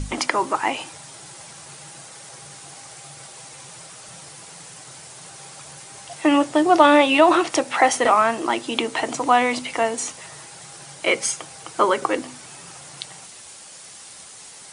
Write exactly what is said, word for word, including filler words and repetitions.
to go by. And with liquid liner, you don't have to press it on like you do pencil liners because it's a liquid.